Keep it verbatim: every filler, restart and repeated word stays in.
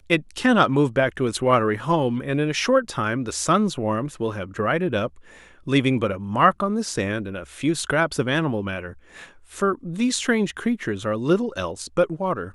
It cannot move back to its watery home, and in a short time the sun's warmth will have dried it up, leaving but a mark on the sand and a few scraps of animal matter. For these strange creatures are little else but water.